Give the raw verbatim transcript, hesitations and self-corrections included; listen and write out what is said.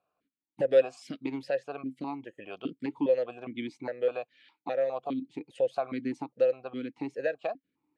Ya, böyle s benim saçlarım falan dökülüyordu. Ne kullanabilirim gibisinden böyle arama motor şey sosyal medya hesaplarında böyle test ederken